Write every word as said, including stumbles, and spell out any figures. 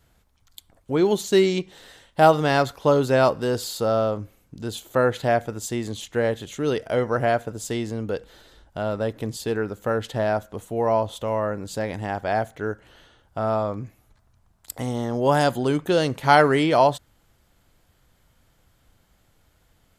we will see how the Mavs close out this uh, this first half of the season stretch. It's really over half of the season, but uh, they consider the first half before All-Star and the second half after. Um, and we'll have Luka and Kyrie also